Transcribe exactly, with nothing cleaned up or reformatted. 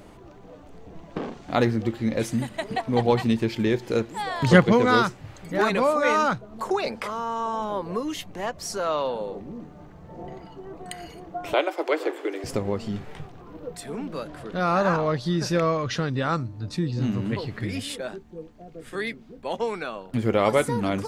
Alex, du kriegst Essen. Nur brauche ich nicht, der schläft. Äh, ich hab Hunger! Ich hab Hunger! Quink! Oh, Moosh Bepso! Kleiner Verbrecherkönig ist der Horchi. Ja, der Horchi ist ja auch schon Indian. Natürlich ist er ein Verbrecherkönig. Willst du heute arbeiten? Nein,